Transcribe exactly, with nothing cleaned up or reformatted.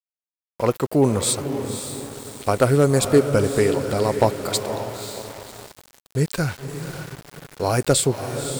Oletko kunnossa? Laita hyvä mies pippeli piiloon, täällä on pakkasta. Mitä? Laita su...